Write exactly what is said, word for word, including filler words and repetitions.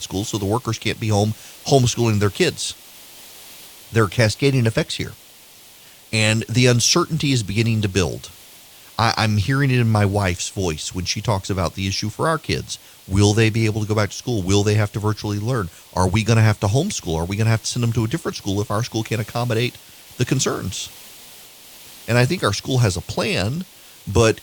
school, so the workers can't be home homeschooling their kids. There are cascading effects here. And the uncertainty is beginning to build. I, I'm hearing it in my wife's voice when she talks about the issue for our kids. Will they be able to go back to school? Will they have to virtually learn? Are we going to have to homeschool? Are we going to have to send them to a different school if our school can't accommodate the concerns? And I think our school has a plan, but